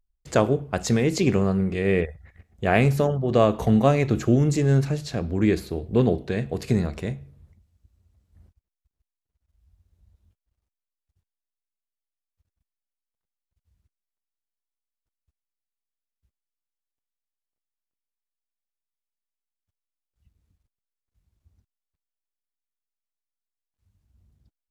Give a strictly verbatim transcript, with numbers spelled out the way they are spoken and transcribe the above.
자고 아침에 일찍 일어나는 게 야행성보다 건강에도 좋은지는 사실 잘 모르겠어. 넌 어때? 어떻게 생각해?